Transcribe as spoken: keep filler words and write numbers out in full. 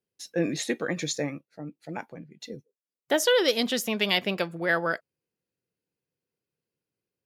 it's super interesting from, from that point of view too. That's sort of the interesting thing, I think, of where we're